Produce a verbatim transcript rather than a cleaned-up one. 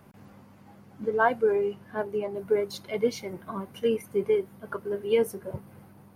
The library have the unabridged edition, or at least they did a couple of years ago.